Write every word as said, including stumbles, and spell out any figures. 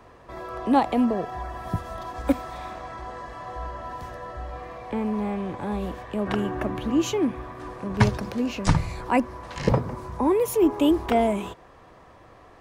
Not Embo. And then I, it'll be completion. It'll be a completion. I honestly think that